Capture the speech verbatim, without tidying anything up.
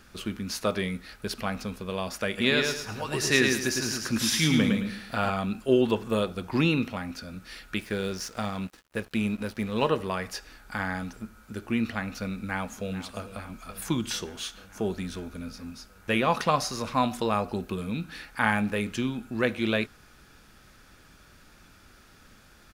We've been studying this plankton for the last eight years, and what this is, this is consuming um, all of the, the green plankton, because um, there's been there's been a lot of light, and the green plankton now forms a, um, a food source for these organisms. They are classed as a harmful algal bloom, and they do regulate